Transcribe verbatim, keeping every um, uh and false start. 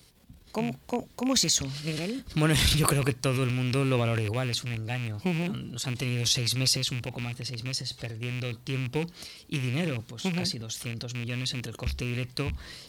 ¿Cómo, cómo, ¿Cómo es eso, Miguel? Bueno, yo creo que todo el mundo lo valora igual, es un engaño. Uh-huh. Nos han tenido seis meses, un poco más de seis meses, perdiendo tiempo y dinero, pues uh-huh. casi doscientos millones entre el coste directo